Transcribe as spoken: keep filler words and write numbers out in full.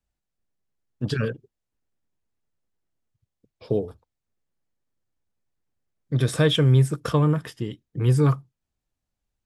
じゃあ、ほう。じゃあ最初水買わなくて、水は